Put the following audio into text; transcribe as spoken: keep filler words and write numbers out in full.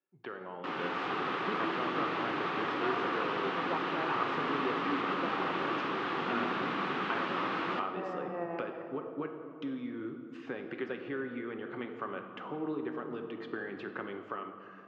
during all of this. I thought about five or six days ago, possibly a few of the highlights. Um, I don't know, obviously, but what what do you think? Because I hear you, and you're coming from a totally different lived experience. You're coming from